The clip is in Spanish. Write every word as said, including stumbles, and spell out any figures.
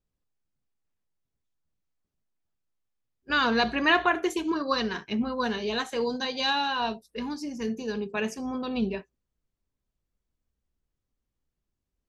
No, la primera parte sí es muy buena, es muy buena. Ya la segunda ya es un sinsentido, ni parece un mundo ninja.